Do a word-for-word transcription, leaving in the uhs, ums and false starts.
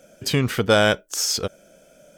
Tuned for that. Uh,